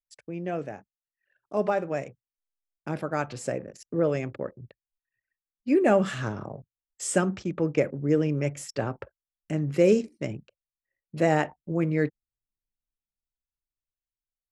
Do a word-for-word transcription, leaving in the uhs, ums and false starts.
We know that. Oh, by the way, I forgot to say this, really important. You know how some people get really mixed up and they think that when you're